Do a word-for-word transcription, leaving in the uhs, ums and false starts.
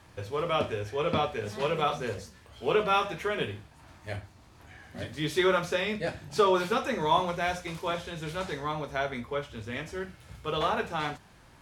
What about this? What about this? What about this? What about the Trinity? Yeah. Right. Do you see what I'm saying? Yeah. So there's nothing wrong with asking questions. There's nothing wrong with having questions answered. But a lot of times